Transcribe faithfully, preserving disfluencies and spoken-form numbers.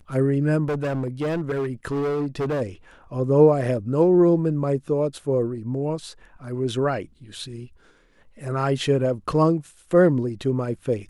I remember them again very clearly today. Although I have no room in my thoughts for remorse, I was right, you see, and I should have clung firmly to my faith.